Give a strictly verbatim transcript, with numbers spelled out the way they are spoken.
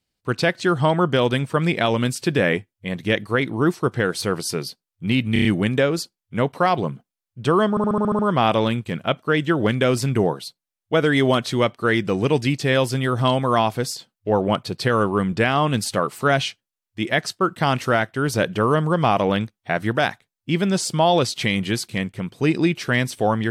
Protect your home or building from the elements today and get great roof repair services. Need new windows? No problem. Durham Remodeling can upgrade your windows and doors. Whether you want to upgrade the little details in your home or office, or want to tear a room down and start fresh, the expert contractors at Durham Remodeling have your back. Even the smallest changes can completely transform your